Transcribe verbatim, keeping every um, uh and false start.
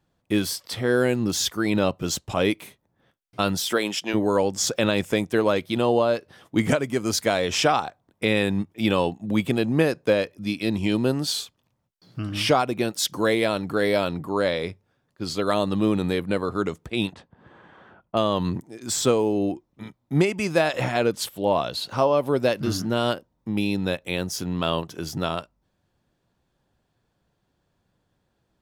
is tearing the screen up as Pike on Strange New Worlds. And I think they're like, you know what? We got to give this guy a shot. And, you know, we can admit that the Inhumans mm-hmm. shot against gray on gray on gray because they're on the moon and they've never heard of paint. Um, so maybe that had its flaws. However, that does mm-hmm. not mean that Anson Mount is not